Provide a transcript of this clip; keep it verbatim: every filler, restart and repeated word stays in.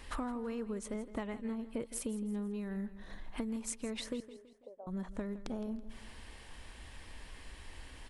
Far away was it that at night it seemed no nearer, and they scarcely on the third day.